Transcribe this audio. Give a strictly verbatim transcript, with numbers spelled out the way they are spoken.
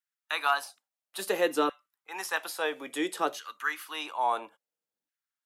Hey guys, just a heads up, in this episode we do touch briefly on